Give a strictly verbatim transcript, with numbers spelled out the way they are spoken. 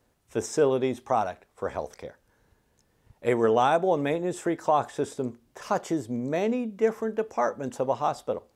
facilities product for healthcare. A reliable and maintenance-free clock system touches many different departments of a hospital.